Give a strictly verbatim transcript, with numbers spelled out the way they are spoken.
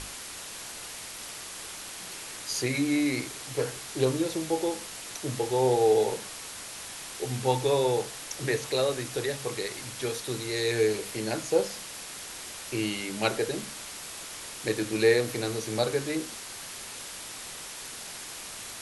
Sí, pero lo mío es un poco, un poco, un poco mezclado de historias porque yo estudié finanzas y marketing. Me titulé en finanzas y marketing.